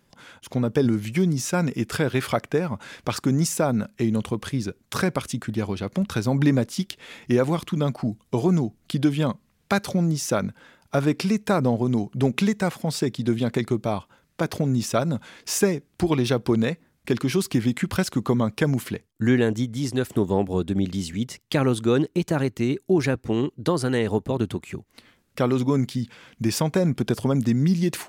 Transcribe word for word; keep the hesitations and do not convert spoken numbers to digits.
Ce qu'on appelle le vieux Nissan est très réfractaire parce que Nissan est une entreprise très particulière au Japon, très emblématique, et avoir tout d'un coup Renault qui devient patron de Nissan avec l'État dans Renault, donc l'État français qui devient quelque part patron de Nissan, c'est pour les Japonais quelque chose qui est vécu presque comme un camouflet. Le lundi dix-neuf novembre deux mille dix-huit, Carlos Ghosn est arrêté au Japon dans un aéroport de Tokyo. Carlos Ghosn qui, des centaines, peut-être même des milliers de fois,